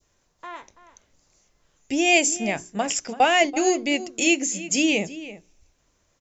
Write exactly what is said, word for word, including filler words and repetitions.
песня москва любит икс ди